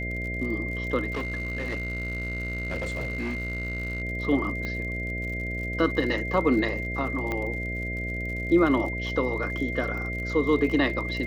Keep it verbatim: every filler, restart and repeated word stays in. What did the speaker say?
うん、一人とってもね。確かに、うん、そうなんですよ。だってね、多分ね、あの今の人が聞いたら想像できないかもしれ